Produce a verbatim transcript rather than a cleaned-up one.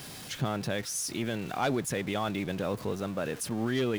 contexts, even I would say beyond evangelicalism, but it's really